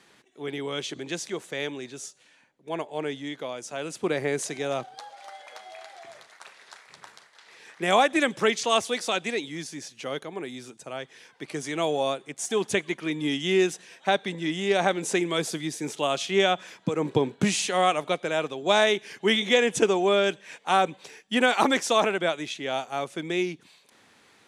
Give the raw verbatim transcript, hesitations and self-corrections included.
when you worship, and just your family. Just want to honor you guys. Hey, let's put our hands together. Now, I didn't preach last week, so I didn't use this joke. I'm going to use it today because you know what? It's still technically New Year's. Happy New Year. I haven't seen most of you since last year. But um, boom, bish. All right, I've got that out of the way. We can get into the word. Um, you know, I'm excited about this year. Uh, for me,